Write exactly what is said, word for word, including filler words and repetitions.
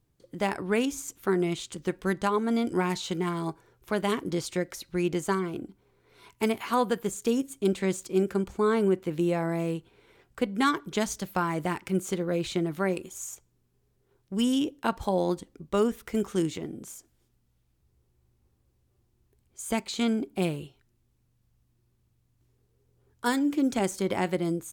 that race furnished the predominant rationale for that district's redesign, and it held that the state's interest in complying with the V R A could not justify that consideration of race. We uphold both conclusions. Section A. Uncontested evidence